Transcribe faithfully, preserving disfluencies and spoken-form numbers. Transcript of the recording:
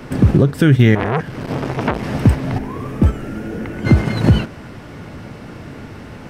Look through here.